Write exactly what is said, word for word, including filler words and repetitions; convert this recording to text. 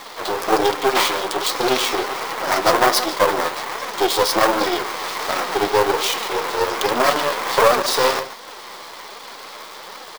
Плодотворные перечень эту встречу нормандский формат, то есть основные переговорщики Германия, Франция,